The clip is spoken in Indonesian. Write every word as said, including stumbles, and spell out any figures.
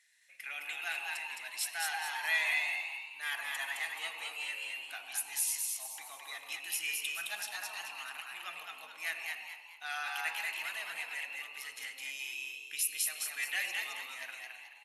Background nih bang, jadi barista kemarin. Nah rencananya gue pengen buka bisnis kopi-kopian gitu sih. Cuman kan sekarang lagi marak nih bang kopi-kopian ya. Uh, kira-kira gimana ya bang ya biar bisa jadi bisnis yang berbeda gitu bang biar